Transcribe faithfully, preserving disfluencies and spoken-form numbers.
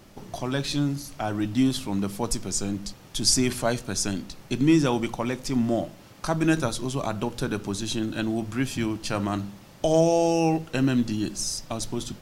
Collections are reduced from the forty percent to say five percent. It means that we'll be collecting more. Cabinet has also adopted a position, and we'll brief you, Chairman. All M M D S are supposed to